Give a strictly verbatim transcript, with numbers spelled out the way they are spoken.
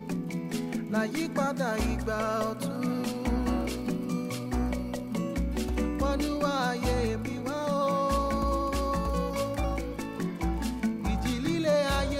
láyípadà ìgbà ọ̀tun. Wọnúwá ayé mi wá o, ìjì líle ayé